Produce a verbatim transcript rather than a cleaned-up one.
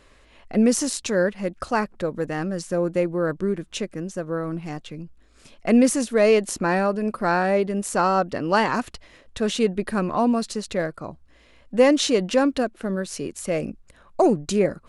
and Missus Sturt had clacked over them as though they were a brood of chickens of her own hatching, and Missus Ray had smiled and cried and sobbed and laughed till she had become almost hysterical. Then she had jumped up from her seat, saying, "Oh, dear,